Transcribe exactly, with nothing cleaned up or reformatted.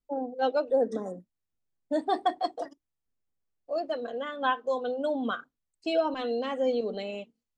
เออเราก็เกิดใหม่อุ้ยแต่มันน่ารักตัวมันนุ่มอ่ะพี่ว่ามันน่าจะอยู่ใน